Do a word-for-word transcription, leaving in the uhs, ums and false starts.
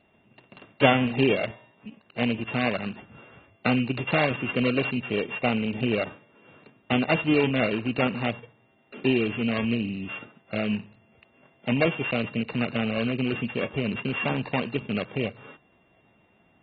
down here on a guitar amp, and the guitarist is going to listen to it standing here. And as we all know, we don't have ears in our knees, um, and most of the sound is going to come out down there, and they're going to listen to it up here, and it's going to sound quite different up here.